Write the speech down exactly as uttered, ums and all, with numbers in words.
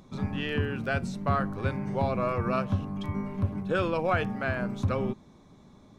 thousand years that sparkling water rushed till the white man stole